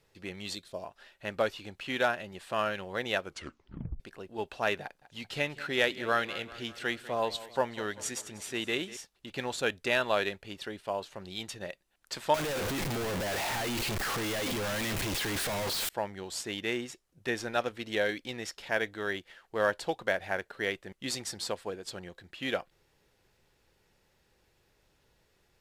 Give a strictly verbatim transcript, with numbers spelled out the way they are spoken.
to be a music file, and both your computer and your phone or any other typically will play that. You can create your own M P three files from your existing C Ds. You can also download M P three files from the internet. To find out a bit more about how you can create your own M P three files from your C Ds, there's another video in this category where I talk about how to create them using some software that's on your computer.